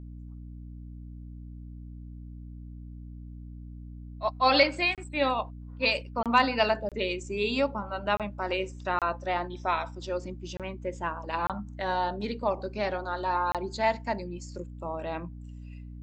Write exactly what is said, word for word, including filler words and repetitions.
Ho, ho l'esempio che convalida la tua tesi. Io quando andavo in palestra tre anni fa, facevo semplicemente sala, eh, mi ricordo che erano alla ricerca di un istruttore.